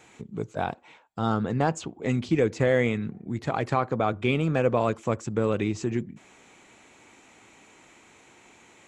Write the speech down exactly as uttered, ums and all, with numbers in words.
with that. Um, and that's in Ketotarian, we t- I talk about gaining metabolic flexibility. So